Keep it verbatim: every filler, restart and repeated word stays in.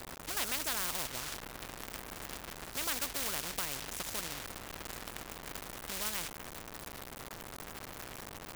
เมื่อไหร่แม่งจะลาออกวะไม่มันก็กูแหละต้องไปสักคนมึงว่าไง